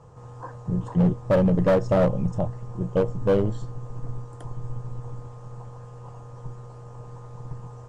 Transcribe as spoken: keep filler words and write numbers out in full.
I'm just going to play another Geist out and attack with both of those.